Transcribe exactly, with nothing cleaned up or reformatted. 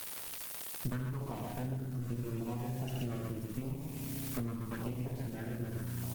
Van tocar tant en el mòbil festival d'estiu com en petits escenaris de camp.